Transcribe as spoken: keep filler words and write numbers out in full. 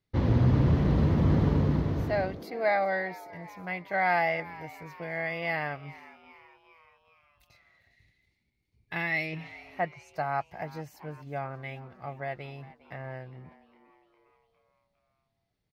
So two hours into my drive, this is where I am. I had to stop. I just was yawning already, and